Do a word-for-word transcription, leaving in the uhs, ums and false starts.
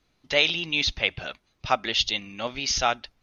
Daily newspaper published in Novi Sad.